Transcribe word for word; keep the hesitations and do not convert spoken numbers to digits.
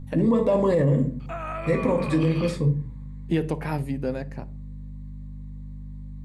Uma da manhã. E aí pronto, o dia dele começou. Ia tocar a vida, né, cara?